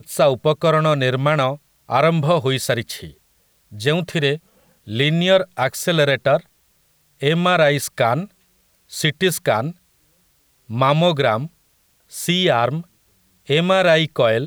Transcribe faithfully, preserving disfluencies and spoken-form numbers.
ଚିକିତ୍ସା ଉପକରଣ ନିର୍ମାଣ ଆରମ୍ଭ ହୋଇସାରିଛି, ଯେଉଁଥିରେ linear ଆକ୍ସେଲରେଟର, M R I scan, CT scan, mammogram, C arm, M R I coil